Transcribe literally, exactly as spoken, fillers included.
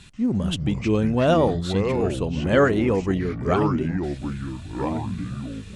You must be doing well, since you're so merry over your grinding.